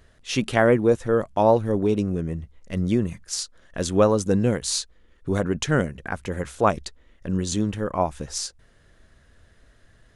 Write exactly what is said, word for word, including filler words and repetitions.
She carried with her all her waiting women and eunuchs, as well as the nurse, who had returned after her flight and resumed her office.